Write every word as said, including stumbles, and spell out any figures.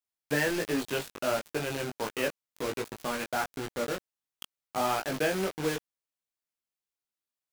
Then is just a synonym for if, so just assign it back to each other. Uh, and then with